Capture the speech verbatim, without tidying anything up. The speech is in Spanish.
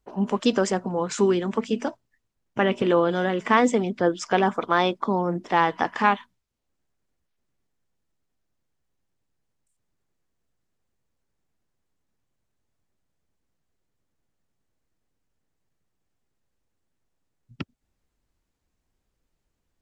un poquito, o sea, como subir un poquito para que luego no lo alcance mientras busca la forma de contraatacar.